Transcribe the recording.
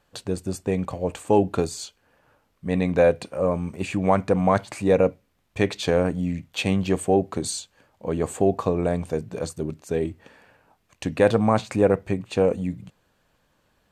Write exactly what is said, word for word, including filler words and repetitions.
there's this thing called focus, meaning that um, if you want a much clearer picture, you change your focus or your focal length, as they would say. To get a much clearer picture, you